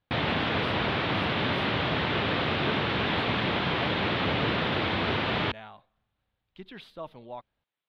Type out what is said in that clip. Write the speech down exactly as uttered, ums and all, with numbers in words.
Now, get yourself and walk.